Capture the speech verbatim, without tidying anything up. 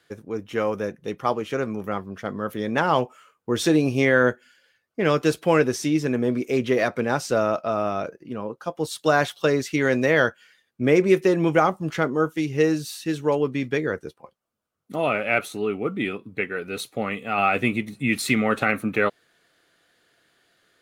with, with Joe that they probably should have moved on from Trent Murphy. And now we're sitting here, you know, at this point of the season, and maybe A J Epinesa, uh, you know, a couple splash plays here and there. Maybe if they'd moved on from Trent Murphy, his his role would be bigger at this point. Oh, it absolutely would be bigger at this point. Uh, I think you'd, you'd see more time from Daryl